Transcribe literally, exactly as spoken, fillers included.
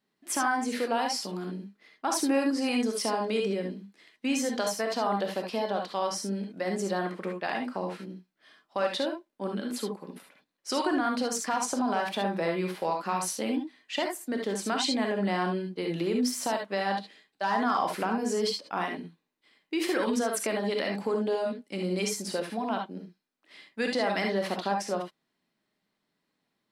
Zahlen Sie für Leistungen? Was mögen Sie in sozialen Medien? Wie sind das Wetter und der Verkehr da draußen, wenn Sie deine Produkte einkaufen? Heute und in Zukunft. Sogenanntes Customer Lifetime Value Forecasting schätzt mittels maschinellem Lernen den Lebenszeitwert deiner auf lange Sicht ein. Wie viel Umsatz generiert ein Kunde in den nächsten zwölf Monaten? Wird er am Ende der Vertragslaufzeit